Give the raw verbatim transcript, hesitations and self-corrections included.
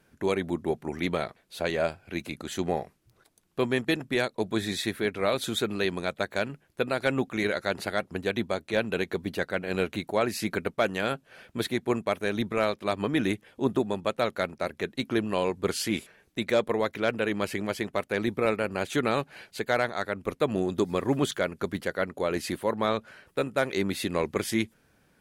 dua ribu dua puluh lima. Saya Riki Kusumo. Pemimpin pihak oposisi federal Susan Ley mengatakan tenaga nuklir akan sangat menjadi bagian dari kebijakan energi koalisi ke depannya, meskipun Partai Liberal telah memilih untuk membatalkan target iklim nol bersih. Tiga perwakilan dari masing-masing Partai Liberal dan Nasional sekarang akan bertemu untuk merumuskan kebijakan koalisi formal tentang emisi nol bersih.